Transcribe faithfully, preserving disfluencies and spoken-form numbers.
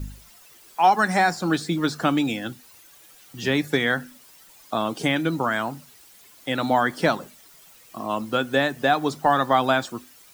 Auburn has some receivers coming in, Jay Fair, um, Camden Brown, and Amari Kelly. Um, but that, that was part of our last re-